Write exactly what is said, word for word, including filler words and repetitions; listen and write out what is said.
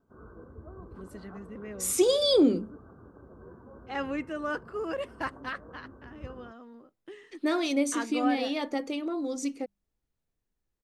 Você já percebeu? Sim! É muito loucura. Eu amo. Não, e nesse Agora... filme aí até tem uma música